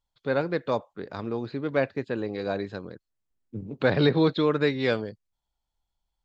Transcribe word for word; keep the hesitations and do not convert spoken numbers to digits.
उस पे रख दे टॉप पे, हम लोग उसी पे बैठ के चलेंगे गाड़ी समेत। पहले वो छोड़ देगी हमें।